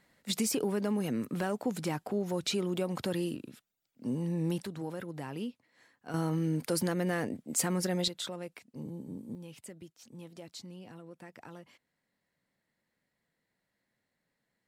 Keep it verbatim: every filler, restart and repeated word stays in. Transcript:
Vždy si uvedomujem veľkú vďaku voči ľuďom, ktorí mi tú dôveru dali. Um, to znamená, samozrejme, že človek nechce byť nevďačný alebo tak, ale